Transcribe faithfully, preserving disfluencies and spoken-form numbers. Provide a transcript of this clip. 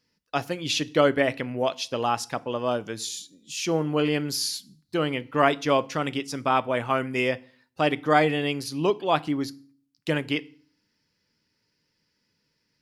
I think you should go back and watch the last couple of overs. Sean Williams doing a great job trying to get Zimbabwe home there. Played a great innings. Looked like he was going to get